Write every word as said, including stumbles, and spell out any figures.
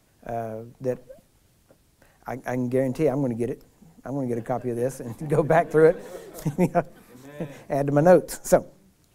uh, that I, I can guarantee I'm going to get it. I'm going to get a copy of this and go back through it, add to my notes. So.